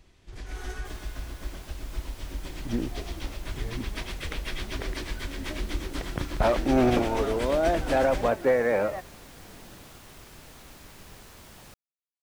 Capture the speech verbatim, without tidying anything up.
Ji umur, cara baterai.